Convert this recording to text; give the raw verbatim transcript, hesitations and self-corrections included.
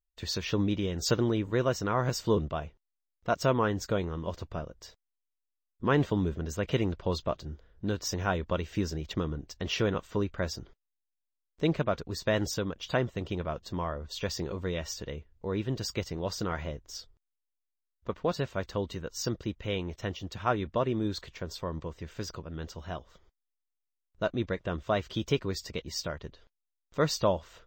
to social media and suddenly realize an hour has flown by. That's our minds going on autopilot. Mindful movement is like hitting the pause button, noticing how your body feels in each moment, and showing up fully present. Think about it, we spend so much time thinking about tomorrow, stressing over yesterday, or even just getting lost in our heads. But what if I told you that simply paying attention to how your body moves could transform both your physical and mental health? Let me break down five key takeaways to get you started. First off,